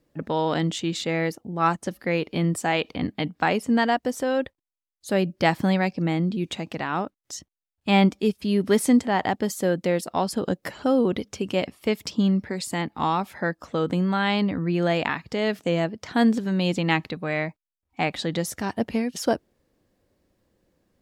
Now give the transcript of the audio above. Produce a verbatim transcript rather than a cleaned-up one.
and she shares lots of great insight and advice in that episode. So I definitely recommend you check it out. And if you listen to that episode, there's also a code to get fifteen percent off her clothing line, Relay Active. They have tons of amazing activewear. I actually just got a pair of sweat.